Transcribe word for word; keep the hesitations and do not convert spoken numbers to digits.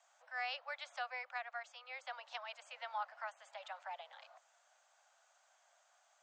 Great. We're just so very proud of our seniors, and we can't wait to see them walk across the stage on Friday night.